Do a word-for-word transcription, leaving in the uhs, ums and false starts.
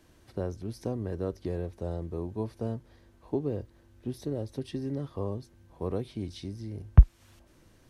از دوستم مداد گرفتم. به او گفتم خوبه، دوستت از تو چیزی نخواست؟ خوراکی چیزی؟